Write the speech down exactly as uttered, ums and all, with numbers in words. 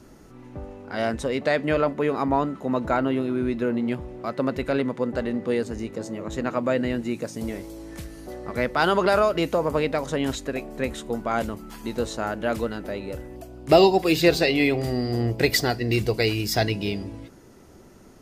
Ayan, so i-type nyo lang po yung amount kung magkano yung i-withdraw ninyo. Automatically mapunta din po yan sa Gcash nyo kasi nakabay na yung Gcash ninyo eh. Okay, paano maglaro? Dito papakita ko sa inyo yung tricks kung paano dito sa Dragon and Tiger. Bago ko po i-share sa inyo yung tricks natin dito kay Sunny Game,